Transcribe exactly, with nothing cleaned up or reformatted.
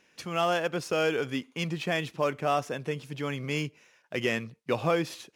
to another episode of the Interchange podcast, and thank you for joining me again, your host,